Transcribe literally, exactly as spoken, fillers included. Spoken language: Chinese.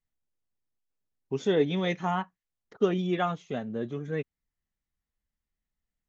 不是，因为他特意让选的就是那